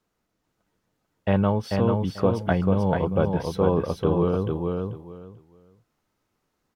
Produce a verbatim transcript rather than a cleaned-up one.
And also, and also because, because I know I about know the soul of the world, the world